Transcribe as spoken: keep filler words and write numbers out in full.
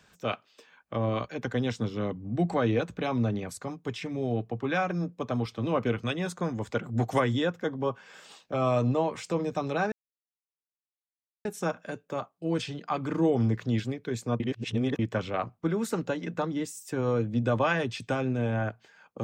Да. Это, конечно же, буквоед, прям на Невском. Почему популярен? Потому что, ну, во-первых, на Невском, во-вторых, буквоед, как бы. Но что мне там нравится, это очень огромный книжный, то есть на три этажа. Плюсом там есть видовая читальная